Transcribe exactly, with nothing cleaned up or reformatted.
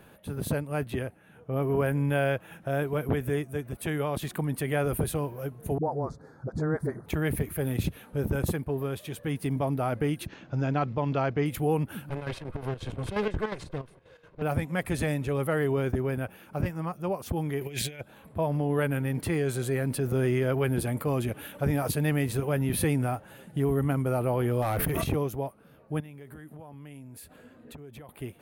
to the Saint Leger uh, when uh, uh, with the, the, the two horses coming together for sort of, for what was a terrific terrific finish, with uh, Simple Verse just beating Bondi Beach, and then had Bondi Beach won, and now Simple Verse has won. So there's great stuff. But I think Mecca's Angel, a very worthy winner. I think the, the what swung it was uh, Paul Mulrennan in tears as he entered the uh, winner's enclosure. I think that's an image that when you've seen that, you'll remember that all your life. It shows what winning a Group One means to a jockey.